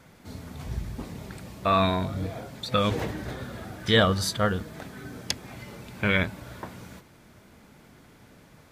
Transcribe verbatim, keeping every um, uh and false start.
Um, so, yeah, I'll just start it. Okay.